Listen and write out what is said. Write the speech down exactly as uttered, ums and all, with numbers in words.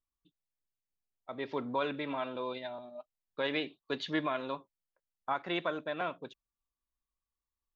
अभी फुटबॉल भी मान लो या कोई भी कुछ भी मान लो, आखिरी पल पे ना कुछ